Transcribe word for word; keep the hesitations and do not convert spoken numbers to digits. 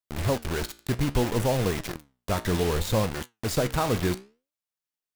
health risks to people of all ages. Doctor Laura Saunders, a psychologist,